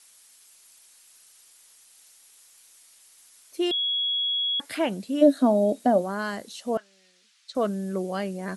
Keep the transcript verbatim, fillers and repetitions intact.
ที่ แข่งที่เขาแบบว่าชน ชนรั้ว อย่างเงี้ย